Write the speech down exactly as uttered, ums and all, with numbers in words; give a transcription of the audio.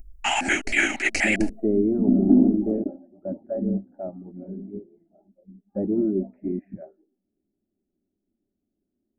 Bukeye umubumbe ku gatare ka Mubindi ndarimwicisha